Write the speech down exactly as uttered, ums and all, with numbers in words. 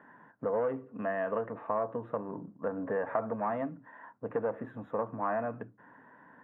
لغاية ما درجة الحرارة توصل عند حد معين، وكده في سنسورات معينة بت